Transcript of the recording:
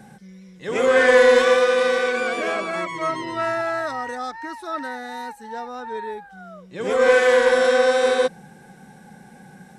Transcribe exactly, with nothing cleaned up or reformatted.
Iwe Komwe Aria Kesone Siyaba Bereki Iwe